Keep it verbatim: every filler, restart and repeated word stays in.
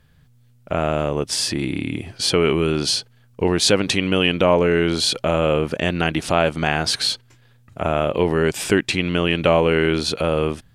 Uh, let's see. So it was over seventeen million dollars of N ninety-five masks, uh, over thirteen million dollars of